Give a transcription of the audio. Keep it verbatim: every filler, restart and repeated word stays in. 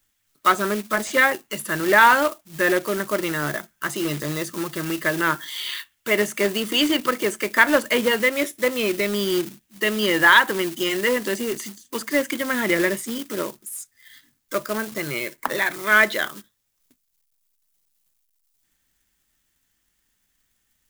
pásame el parcial, está anulado, dale con la coordinadora. Así, ¿me entiendes? Como que muy calmada. Pero es que es difícil porque es que, Carlos, ella es de mi, de mi, de mi, de mi edad, ¿me entiendes? Entonces, si, si vos crees que yo me dejaría hablar así, pero pues, toca mantener la raya.